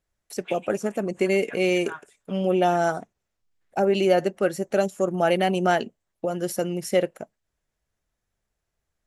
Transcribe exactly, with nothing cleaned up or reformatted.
Se puede aparecer, también tiene eh, como la habilidad de poderse transformar en animal cuando están muy cerca.